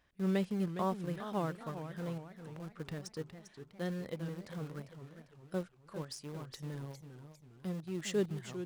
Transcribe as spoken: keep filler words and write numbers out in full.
"You're making it awfully hard for me, honey," he protested, then admitted humbly, "Of course you want to know, and you should know.